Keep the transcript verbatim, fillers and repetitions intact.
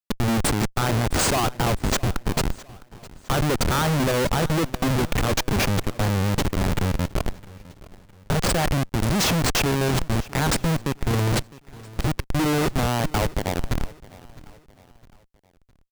I have sought out the fact. I've looked high and low, I've looked under couch cushions to find an answer I can give up. I've sat in physicians' chairs and asking for pills to cure my alcohol.